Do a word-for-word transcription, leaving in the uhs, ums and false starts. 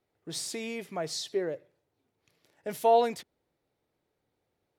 receive my spirit. And falling to